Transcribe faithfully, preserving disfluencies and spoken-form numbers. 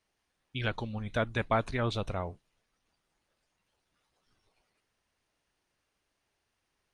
I la comunitat de pàtria els atrau.